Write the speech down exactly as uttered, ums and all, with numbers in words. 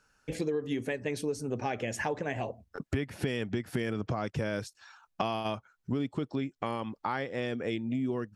Thanks for the review. Thanks for listening to the podcast. How can I help? Big fan, big fan of the podcast. Uh, really quickly, um, I am a New York